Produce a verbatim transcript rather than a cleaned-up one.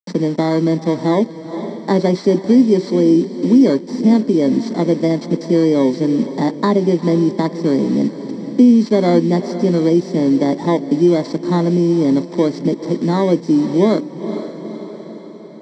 and environmental health. As I said previously, we are champions of advanced materials and uh, additive manufacturing and things that are next generation that help the U S economy and, of course, make technology work